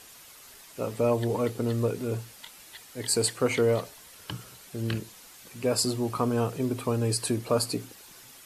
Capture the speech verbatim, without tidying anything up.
that valve will open and let the excess pressure out, and the gases will come out in between these two plastic